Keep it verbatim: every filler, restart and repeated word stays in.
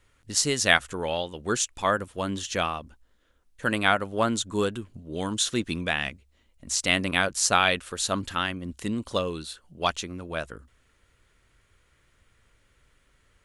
This is, after all, the worst part of one's job, turning out of one's good, warm sleeping bag and standing outside for some time in thin clothes, watching the weather.